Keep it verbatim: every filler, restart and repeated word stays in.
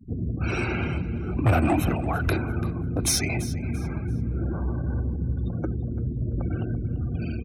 But I don't know if it'll work. Let's see.